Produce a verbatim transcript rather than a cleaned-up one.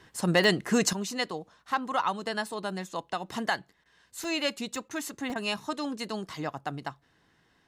선배는 그 정신에도 함부로 아무데나 쏟아낼 수 없다고 판단. 수일의 뒤쪽 풀숲을 향해 허둥지둥 달려갔답니다.